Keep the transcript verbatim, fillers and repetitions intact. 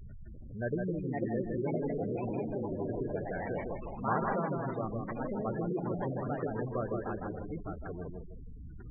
நடைமுறை